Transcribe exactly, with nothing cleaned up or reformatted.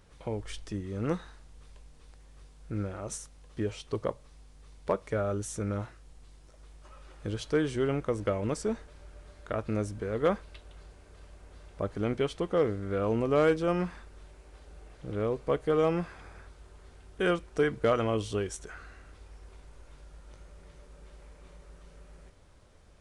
aukštyn mes pieštuką pakelsime. Ir štai žiūrim, kas gaunasi. Katinas bėga. Pakeliam pieštuką, vėl nuleidžiam. Vėl pakeliam. Ir taip galima žaisti.